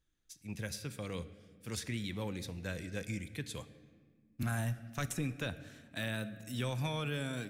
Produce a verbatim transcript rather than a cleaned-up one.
intresse för att, för att skriva och liksom det, det yrket så? Nej, faktiskt inte. Jag har